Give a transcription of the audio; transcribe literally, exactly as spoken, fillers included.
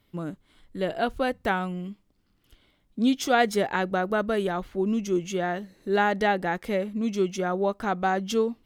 me le eƒe ta ŋu. Nyitsua dze agbagba be yeaƒo nudzodzoea la ɖa gake nudzodzoea wɔ kaba dzo.